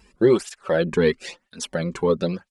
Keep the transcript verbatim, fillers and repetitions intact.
"Ruth!" cried Drake, and sprang toward them.